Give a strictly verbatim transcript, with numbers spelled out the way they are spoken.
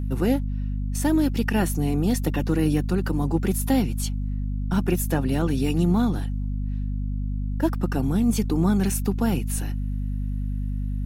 В — самое прекрасное место, которое я только могу представить. А представляла я немало. Как по команде туман расступается.